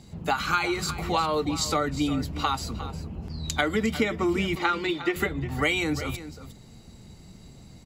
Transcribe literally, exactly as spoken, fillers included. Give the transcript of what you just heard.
the highest quality sardines possible. I really can't believe how many different brands of